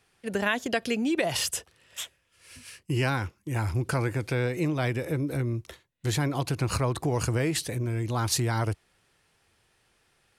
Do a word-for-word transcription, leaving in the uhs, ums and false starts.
Het draadje, dat klinkt niet best. Ja, ja hoe kan ik het uh, inleiden? Um, um, we zijn altijd een groot koor geweest. En uh, de laatste jaren